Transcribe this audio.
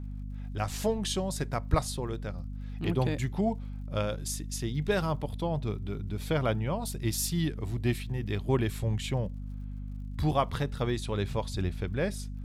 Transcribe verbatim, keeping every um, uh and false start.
La fonction, c'est ta place sur le terrain. Et okay. donc, du coup, euh, c'est, c'est hyper important de, de, de faire la nuance. Et si vous définissez des rôles et fonctions pour après travailler sur les forces et les faiblesses,